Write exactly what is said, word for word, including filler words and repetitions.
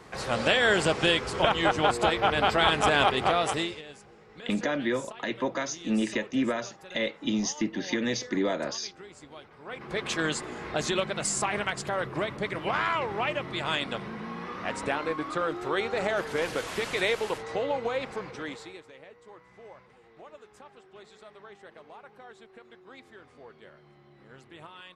And there's a big unusual statement in Trans Am because he is... En cambio, hay pocas iniciativas e instituciones privadas. Great pictures as you look at the Cytomax car. Greg Pickett, wow, right up behind him. That's down into turn three, the hairpin, but Pickett able to pull away from Dreesy as they head toward four. One of the toughest places on the racetrack. A lot of cars have come to grief here in Ford, Derek. Here's behind.